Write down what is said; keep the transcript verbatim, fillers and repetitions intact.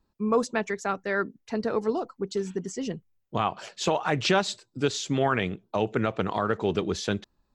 most metrics out there tend to overlook, which is the decision. Wow. So I just this morning opened up an article that was sent